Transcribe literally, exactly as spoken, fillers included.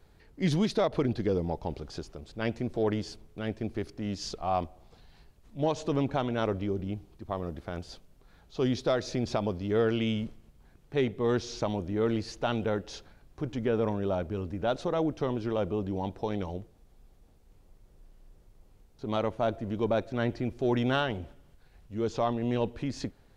is we start putting together more complex systems. nineteen forties, nineteen fifties, um, most of them coming out of D O D, Department of Defense. So you start seeing some of the early papers, some of the early standards put together on reliability. That's what I would term as reliability one point oh. As a matter of fact, if you go back to nineteen forty-nine, U S Army Mill P six